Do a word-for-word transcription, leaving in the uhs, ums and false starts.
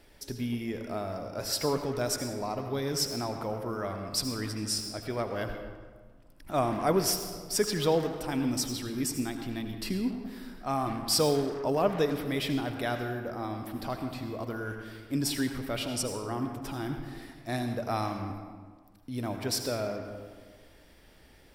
to be uh, a historical desk in a lot of ways, and I'll go over um, some of the reasons I feel that way. Um, I was six years old at the time when this was released in nineteen ninety-two, um, so a lot of the information I've gathered um, from talking to other industry professionals that were around at the time, and um, you know, just uh,